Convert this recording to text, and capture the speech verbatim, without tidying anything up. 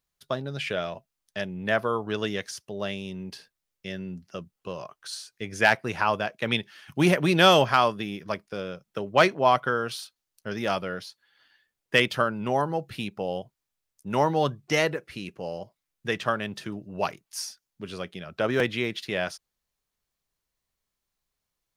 explained in the show and never really explained in the books exactly how that, I mean, we ha- we know how the, like the, the White Walkers or the others, they turn normal people, normal dead people, they turn into whites, which is like, you know, W A G H T S.